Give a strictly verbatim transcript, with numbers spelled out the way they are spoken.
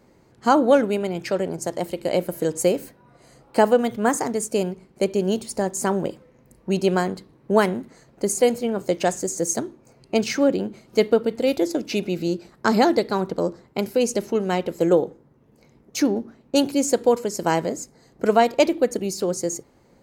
How will women and children in South Africa ever feel safe? Government must understand that they need to start somewhere. We demand, one, the strengthening of the justice system, ensuring that perpetrators of G B V are held accountable and face the full might of the law. Two, increase support for survivors, provide adequate resources,